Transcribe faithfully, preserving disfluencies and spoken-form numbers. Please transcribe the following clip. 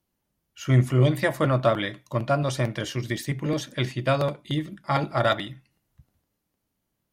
Su influencia fue notable, contándose entre sus discípulos el citado Ibn al-Arabi.